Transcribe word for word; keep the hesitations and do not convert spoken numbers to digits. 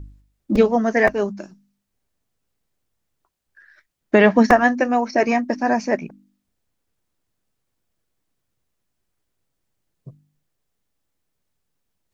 yo como terapeuta, pero justamente me gustaría empezar a hacerlo.